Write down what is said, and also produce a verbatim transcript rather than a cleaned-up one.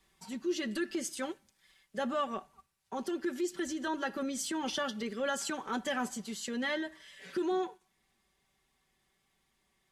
Du coup, j'ai deux questions. D'abord, en tant que vice-président de la commission en charge des relations interinstitutionnelles, comment